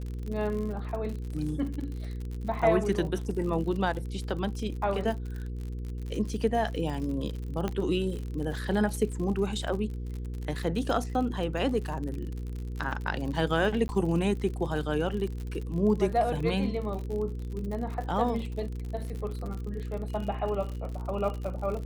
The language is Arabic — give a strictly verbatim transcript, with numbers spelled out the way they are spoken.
امم حاولت إمم. حاولتِ باحاول والله. تتبسطي بالموجود ما عرفتيش، طب ما أنتِ حاولت. كده أنتِ كده يعني برضه إيه، مدخّلة نَفْسِك في mood وِحِش أوي، هيخلّيكِ أصلًا هيبعدِك عن ال ع يعني هيغيّر لِك هرموناتِك وهيغيّر لِك ما مودِك ده already فاهماني؟ اللي موجود، وإن أنا حتى آه. مش بادّي لنفسي فرصة، أنا كل شوية مثلًا باحاول أكتر، باحاول أكتر، باحاول أك